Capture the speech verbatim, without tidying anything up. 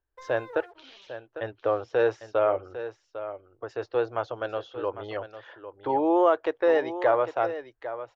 Center. Center. Entonces, Entonces um, um, pues esto es más o menos, lo, lo mío. Menos lo mío. ¿Tú a qué te dedicabas, ¿Tú a qué te dedicabas